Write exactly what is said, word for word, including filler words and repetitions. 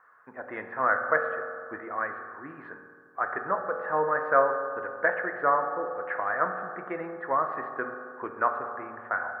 At the entire question with the eyes of reason, I could not but tell myself that a better example of a triumphant beginning to our system could not have been found.